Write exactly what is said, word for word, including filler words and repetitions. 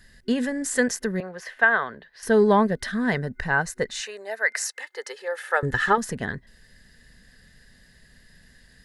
Even since the ring was found, so long a time had passed that she never expected to hear from the house again.